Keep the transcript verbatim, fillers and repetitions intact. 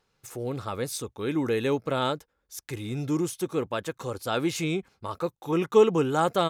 Phone हांवें सकयल उडयले उपरांत स्क्रीन दुरुस्त करपाच्या खर्चाविशीं म्हाका कलकल भरला आतां.